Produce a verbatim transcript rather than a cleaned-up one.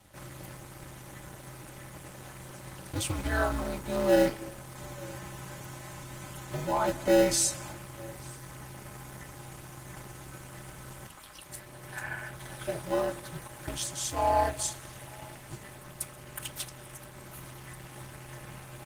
This one here, I'm going to do a, a wide base. That worked. Pinch the sides.